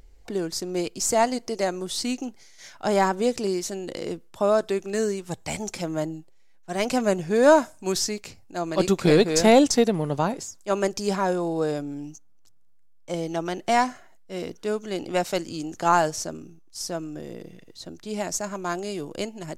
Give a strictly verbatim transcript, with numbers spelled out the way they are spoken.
oplevelse med, isærligt det der musikken, og jeg har virkelig sådan øh, prøvet at dykke ned i, hvordan kan man, hvordan kan man høre musik, når man og ikke kan høre. Og du kan jo ikke høre. Tale til dem undervejs. Jo, men de har jo, øh, øh, når man er øh, døvblind, i hvert fald i en grad som, som, øh, som de her, så har mange jo, enten har